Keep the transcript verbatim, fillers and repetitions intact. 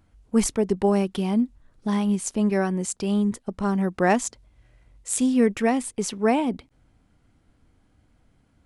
whispered the boy again, laying his finger on the stains upon her breast. "See, your dress is red."